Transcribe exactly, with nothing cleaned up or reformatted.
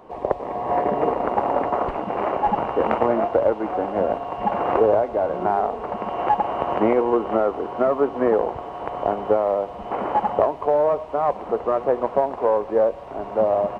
Getting blamed for everything here. Yeah, I got it now. Neil was nervous. Nervous Neil. And uh, don't call us now because we're not taking phone calls yet. And uh,